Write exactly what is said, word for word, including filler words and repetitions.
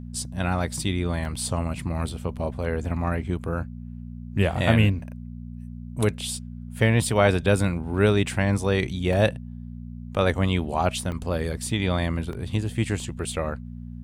and I like CeeDee Lamb so much more as a football player than Amari Cooper. Yeah, and I mean, which fantasy wise, it doesn't really translate yet. But like when you watch them play, like CeeDee Lamb is he's a future superstar.